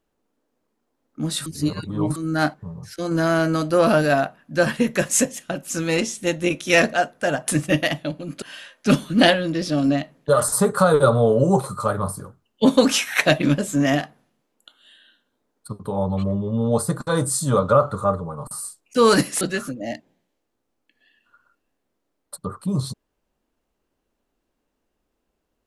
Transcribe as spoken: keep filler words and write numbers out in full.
もしもし、なんか見まそんな、す。うん。そんなあのドアが誰か発明して出来上がったらね、本当どうなるんでしょうね。いや、世界はもう大きく変わりますよ。大きく変わりますね。ちょっとあの、もう、もうもう世界秩序はガラッと変わると思います。そうです、そうですね。ちょっと不謹慎